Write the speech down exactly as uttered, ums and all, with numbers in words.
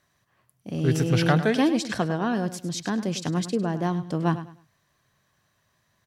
יועצת משכנתא? כן, יש לי חברה, יועצת משכנתא, השתמשתי באדר טובה.